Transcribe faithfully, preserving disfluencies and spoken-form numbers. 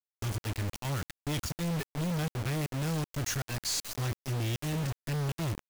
of Lincoln Park. We acclaimed New Meadow Bay known for tracks like In the End and No.